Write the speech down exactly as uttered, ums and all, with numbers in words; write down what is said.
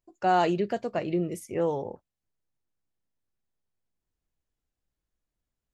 とかイルカとかいるんですよ。